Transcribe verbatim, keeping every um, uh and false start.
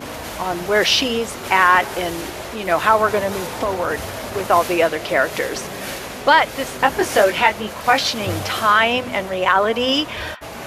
on where she's at and, you know, how we're going to move forward with all the other characters. But this episode had me questioning time and reality.